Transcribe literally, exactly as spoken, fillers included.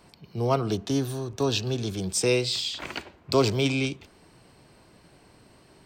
no ano letivo dois mil e vinte e seis, dois mil